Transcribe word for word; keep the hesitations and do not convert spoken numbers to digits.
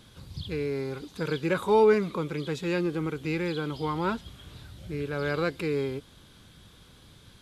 Eh, se retira joven, con treinta y seis años yo me retiré, ya no juega más. Y la verdad que